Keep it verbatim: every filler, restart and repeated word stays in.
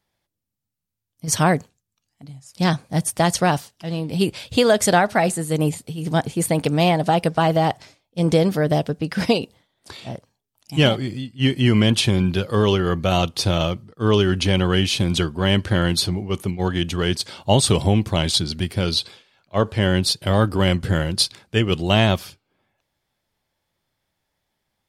It's hard. It is. Yeah, that's that's rough. I mean, he, he looks at our prices and he's he, he's thinking, man, if I could buy that in Denver, that would be great. But, yeah, you you mentioned earlier about uh, earlier generations or grandparents with the mortgage rates, also home prices, because our parents, our grandparents, they would laugh